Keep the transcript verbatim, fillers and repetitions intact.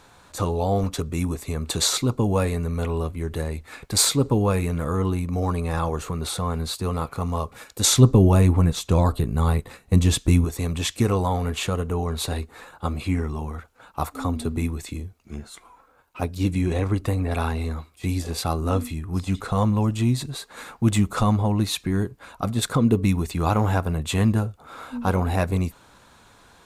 to long to be with him, to slip away in the middle of your day, to slip away in the early morning hours when the sun has still not come up, to slip away when it's dark at night and just be with him. Just get alone and shut a door and say, I'm here, Lord. I've come to be with you. Yes, Lord. I give you everything that I am. Jesus, I love you. Would you come, Lord Jesus? Would you come, Holy Spirit? I've just come to be with you. I don't have an agenda. I don't have any